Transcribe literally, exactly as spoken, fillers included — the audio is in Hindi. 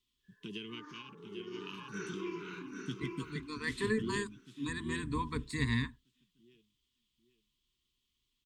तजर्बाकार तजर्बा एक्चुअली मैं मेरे मेरे दो बच्चे हैं